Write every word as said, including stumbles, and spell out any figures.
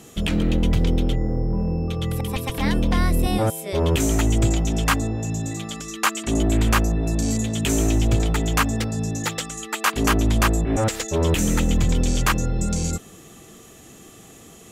サンパーセウス。